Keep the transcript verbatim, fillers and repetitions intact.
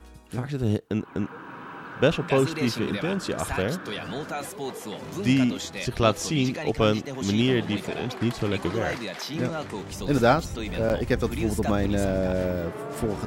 Daar zit een, een, een best wel positieve intentie achter. Die zich laat zien op een manier die voor ons niet zo lekker werkt. Ja. Inderdaad. Uh, ik heb dat bijvoorbeeld op mijn uh, vorige